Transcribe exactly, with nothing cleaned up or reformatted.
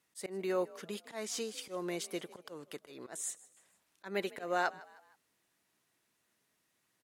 占領を繰り返し表明していることを受けています。アメリカは